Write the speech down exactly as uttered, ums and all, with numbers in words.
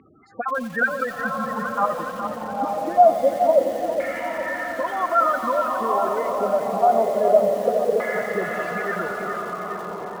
Estavam diretamente disputados. Todo el mundo con las manos levantadas hacia el cielo.